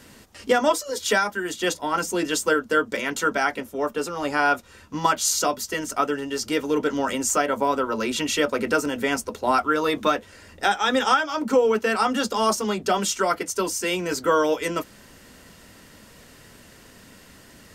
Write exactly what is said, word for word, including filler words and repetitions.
Yeah, most of this chapter is just, honestly, just their, their banter back and forth. Doesn't really have much substance other than just give a little bit more insight of all their relationship. Like, it doesn't advance the plot, really. But, I mean, I'm, I'm cool with it. I'm just awesomely dumbstruck at still seeing this girl in the